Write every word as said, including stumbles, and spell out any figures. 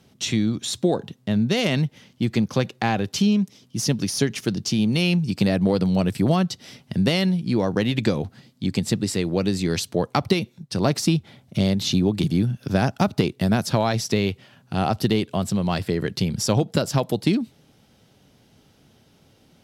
to sport. And then you can click add a team. You simply search for the team name. You can add more than one if you want. And then you are ready to go. You can simply say, what is your sport update to Lexi? And she will give you that update. And that's how I stay uh, up to date on some of my favorite teams. So I hope that's helpful to you.